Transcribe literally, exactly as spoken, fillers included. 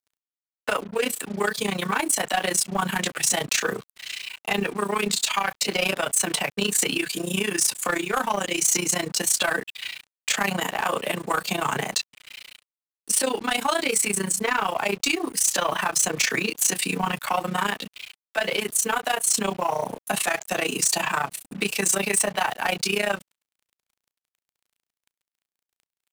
But with working on your mindset, that is one hundred percent true. And we're going to talk today about some techniques that you can use for your holiday season to start trying that out and working on it. So my holiday seasons now, I do still have some treats, if you want to call them that, but it's not that snowball effect that I used to have. Because like I said, that idea of